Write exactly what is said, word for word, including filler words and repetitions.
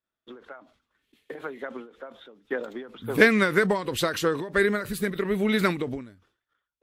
λεφτά. Έφαγε κάποιος λεφτά από τη Σαουδική Αραβία, πιστεύω. Δεν, δεν μπορώ να το ψάξω εγώ. Περίμενα χθες στην Επιτροπή Βουλής να μου το πούνε.